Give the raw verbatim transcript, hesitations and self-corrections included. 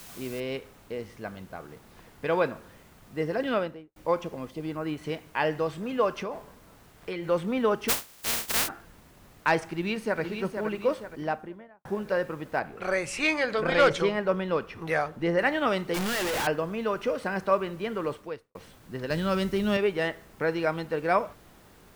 y ve es lamentable. Pero bueno, desde el año noventa y ocho, como usted bien lo dice, al dos mil ocho, el dos mil ocho, a inscribirse a registros públicos la primera junta de propietarios. Recién el dos mil ocho. Recién el dos mil ocho. Ya. Desde el año noventa y nueve al dos mil ocho se han estado vendiendo los puestos. Desde el año noventa y nueve ya prácticamente el grado